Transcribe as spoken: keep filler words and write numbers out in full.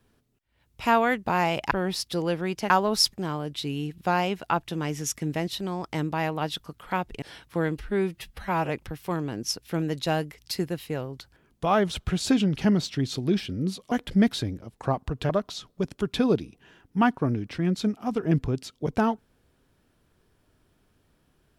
Powered by Burst Delivery Technology, Vive optimizes conventional and biological crop for improved product performance from the jug to the field. Vive's precision chemistry solutions elect mixing of crop products with fertility, micronutrients, and other inputs without